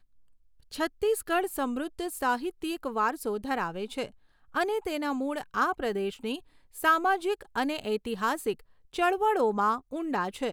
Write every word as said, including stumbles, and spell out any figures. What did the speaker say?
છત્તીસગઢ સમૃદ્ધ સાહિત્યિક વારસો ધરાવે છે અને તેના મૂળ આ પ્રદેશની સામાજિક અને ઐતિહાસિક ચળવળોમાં ઊંડા છે.